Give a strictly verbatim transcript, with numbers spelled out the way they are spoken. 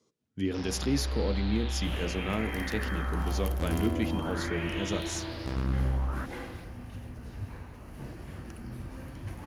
Während des Drehs koordiniert sie Personal und Technik und besorgt bei möglichen Ausfällen Ersatz.